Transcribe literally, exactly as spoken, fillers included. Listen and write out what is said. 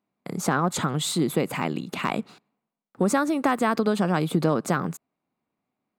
想要尝试，所以才离开。我相信大家多多少少也许都有这样子